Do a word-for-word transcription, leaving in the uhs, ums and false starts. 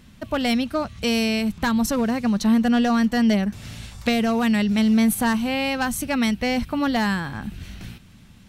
Polémico, eh, estamos seguros de que mucha gente no lo va a entender, pero bueno, el, el mensaje básicamente es como la